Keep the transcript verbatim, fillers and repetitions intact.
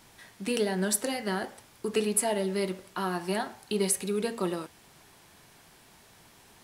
Dir la nostra edat, utilitzar el verb haver i descriure color.